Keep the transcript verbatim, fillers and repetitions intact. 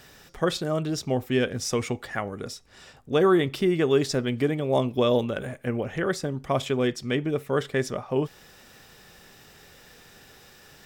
Personality dysmorphia and social cowardice. Larry and Keeg at least have been getting along well, and that and what Harrison postulates may be the first case of a host